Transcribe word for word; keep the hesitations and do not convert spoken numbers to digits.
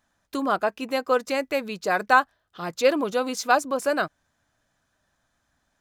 तूं म्हाका कितें करचें तें विचारता हाचेर म्हजो विस्वास बसना.